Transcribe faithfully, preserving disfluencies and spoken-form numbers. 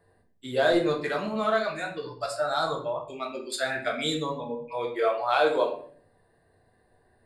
Y ya, y nos tiramos una hora caminando, no pasa nada, nos vamos tomando cosas en el camino, nos, nos llevamos algo,